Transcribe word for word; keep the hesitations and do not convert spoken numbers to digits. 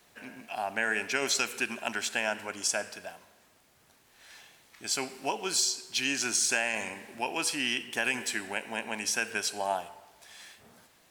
uh, Mary and Joseph didn't understand what he said to them. So what was Jesus saying? What was he getting to when, when, when he said this line?